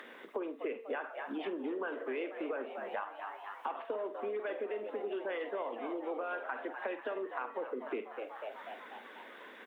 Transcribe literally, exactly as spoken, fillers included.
포인트 약 이십육만 표에 불과했습니다. 앞서 구일 발표된 투구조사에서 유 후보가 사십팔 점 사 퍼센트,